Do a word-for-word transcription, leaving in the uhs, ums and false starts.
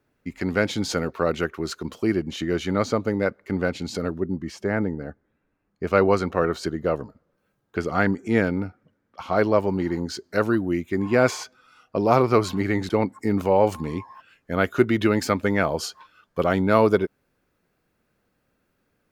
the convention center project was completed. And she goes, you know something, that convention center wouldn't be standing there if I wasn't part of city government, because I'm in high-level meetings every week. And yes, a lot of those meetings don't involve me, and I could be doing something else, but I know that it